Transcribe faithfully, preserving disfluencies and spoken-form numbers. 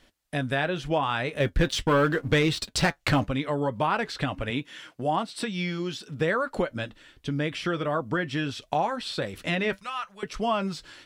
And that is why a Pittsburgh-based tech company, a robotics company, wants to use their equipment to make sure that our bridges are safe. And if not, which ones